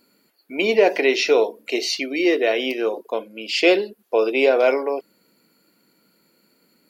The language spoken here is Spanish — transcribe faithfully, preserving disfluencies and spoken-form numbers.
Mira creyó que si hubiera ido con Michelle podría verlos.